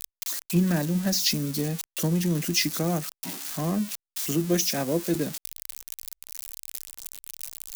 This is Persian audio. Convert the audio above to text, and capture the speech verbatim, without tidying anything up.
این معلوم هست چی میگه؟ تو میری اون تو چی کار؟ ها؟ زود باش جواب بده.